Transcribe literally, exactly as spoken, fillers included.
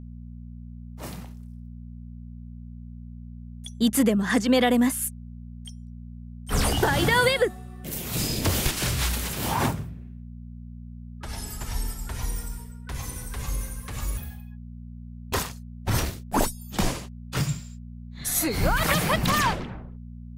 いつでも始められます。スパイダーウェブ。スワードカッター。